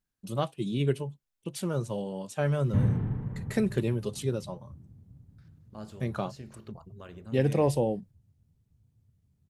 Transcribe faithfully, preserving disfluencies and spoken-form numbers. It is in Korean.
눈앞에 이익을 쫓, 쫓으면서 살면은 그 큰 그림을 놓치게 되잖아. 맞아. 그러니까 사실 그것도 맞는 말이긴 한 예를 게, 들어서